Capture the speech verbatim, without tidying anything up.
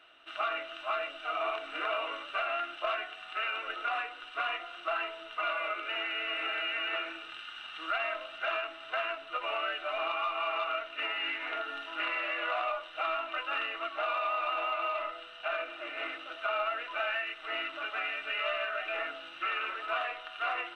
Fight, fight, along the old turnpike, till we strike, strike, strike Berlin. Tramp, tramp, tramp, the boys are marching. Cheer up, comrades, leave a car. As we leave the starry bank, we shall breathe the air again, till we strike, strike.